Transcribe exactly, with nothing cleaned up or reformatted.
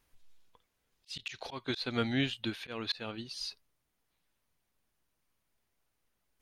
Si tu crois que ça m'amuse de faire le service…